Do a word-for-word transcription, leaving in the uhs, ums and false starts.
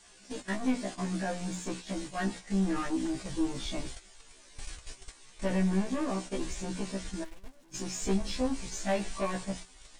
under the ongoing Section one thirty-nine intervention. The removal of the executive mayor is essential to safeguard the